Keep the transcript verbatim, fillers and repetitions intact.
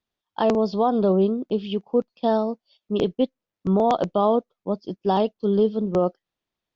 I was wondering if you could tell me a bit more about what's it like to live and work